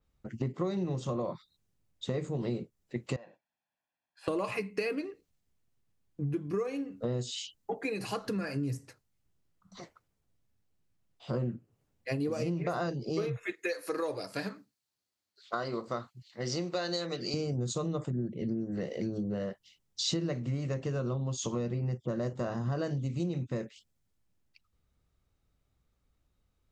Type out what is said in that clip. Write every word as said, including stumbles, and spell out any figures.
دي بروين وصلاح، شايفهم ايه في الكام؟ صلاح الثامن، دي بروين ماشي. ممكن يتحط مع انيستا. حلو. يعني يبقى عايزين انيستا بقى بروين ايه؟ في الت... في الرابع، فاهم؟ ايوه فاهم. عايزين بقى نعمل ايه، نصنف ال ال ال الشله الجديده كده اللي هم الصغيرين الثلاثه، هالاند فيني مبابي.